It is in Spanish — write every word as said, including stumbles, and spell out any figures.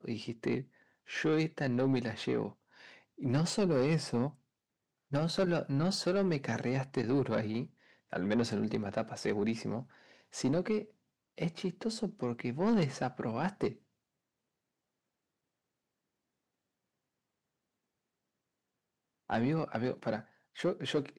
dijiste, yo esta no me la llevo. Y no solo eso, no solo, no solo me carreaste duro ahí, al menos en la última etapa segurísimo, sino que es chistoso porque vos desaprobaste. Amigo, amigo, para, yo, yo